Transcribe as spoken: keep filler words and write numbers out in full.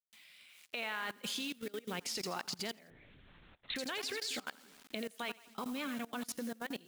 And he really likes to go out to dinner to a nice restaurant. And it's like, oh man, I don't want to spend the money.